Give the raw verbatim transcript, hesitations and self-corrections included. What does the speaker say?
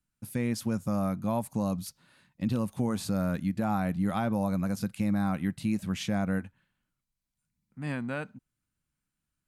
the face with uh, golf clubs until, of course, uh, you died. Your eyeball, like I said, came out. Your teeth were shattered. Man, that